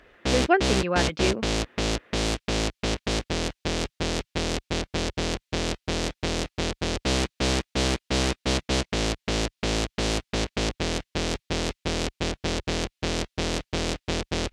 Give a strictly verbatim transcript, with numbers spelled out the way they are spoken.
There's one thing you ought to do.